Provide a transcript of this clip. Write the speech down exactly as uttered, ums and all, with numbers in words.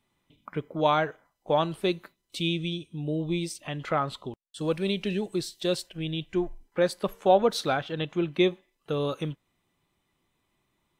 require config, T V, movies and transcode. So what we need to do is just we need to press the forward slash and it will give the